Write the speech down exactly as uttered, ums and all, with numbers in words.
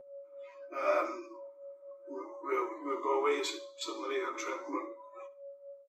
Um, we'll, we'll go away, somebody on treatment.